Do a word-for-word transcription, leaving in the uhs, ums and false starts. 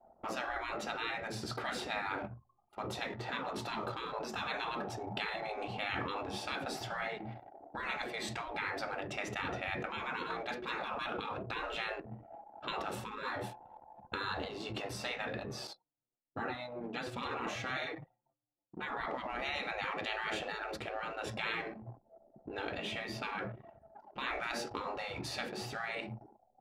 How's everyone today? This is Chris here for Tech Tablets dot com. Just having a look at some gaming here on the Surface three. Running a few store games I'm going to test out here. At the moment I'm just playing a little bit of Dungeon Hunter five. And as you can see that it's running just fine. I'll show you. No real problem here. Even the older generation Adams can run this game. No issue. So playing this on the Surface three.